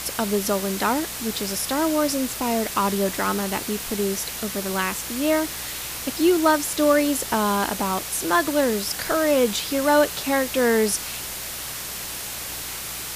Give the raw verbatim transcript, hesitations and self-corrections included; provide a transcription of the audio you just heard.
of the Zolan Dart, which is a Star Wars-inspired audio drama that we produced over the last year. If you love stories uh, about smugglers, courage, heroic characters,